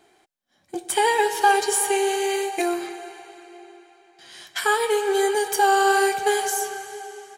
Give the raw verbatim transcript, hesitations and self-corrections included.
I'm terrified to see you hiding in the darkness.